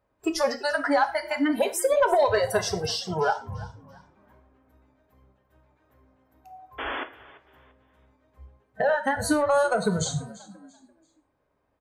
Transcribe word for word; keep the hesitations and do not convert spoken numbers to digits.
Ki çocukların kıyafetlerinin hepsini mi bu odaya taşımış Nurhan? Evet, hepsini odaya taşımış.